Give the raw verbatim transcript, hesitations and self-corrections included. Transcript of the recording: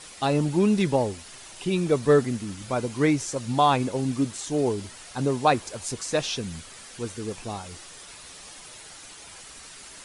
I am Gundebald, King of Burgundy, by the grace of mine own good sword and the right of succession, was the reply.